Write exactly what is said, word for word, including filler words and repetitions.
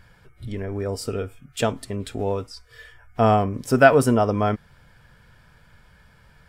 you know, we all sort of jumped in towards. Um, so that was another moment.